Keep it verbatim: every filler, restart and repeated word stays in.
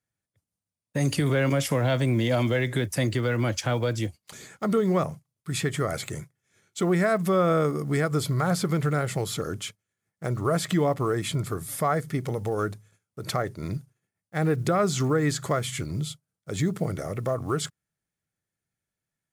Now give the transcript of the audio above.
Thank you very much for having me. I'm very good. Thank you very much. How about you? I'm doing well. Appreciate you asking. So we have uh, we have this massive international search and rescue operation for five people aboard the Titan, and it does raise questions, as you point out, about risk.